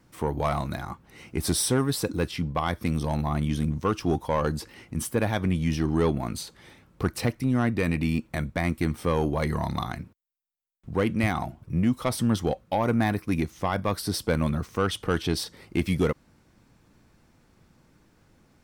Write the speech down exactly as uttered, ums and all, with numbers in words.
for a while now. It's a service that lets you buy things online using virtual cards instead of having to use your real ones, protecting your identity and bank info while you're online. Right now, new customers will automatically get five bucks to spend on their first purchase if you go to